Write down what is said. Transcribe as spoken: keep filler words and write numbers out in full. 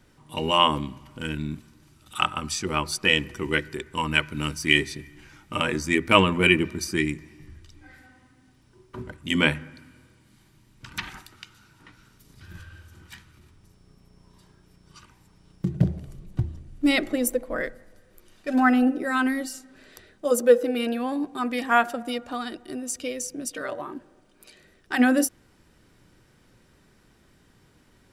Alam, and I'm sure I'll stand corrected on that pronunciation. Uh, is the appellant ready to proceed? Right, you may. May it please the court. Good morning, Your Honors. Elizabeth Emanuel on behalf of the appellant, in this case, Mister Alam. I know this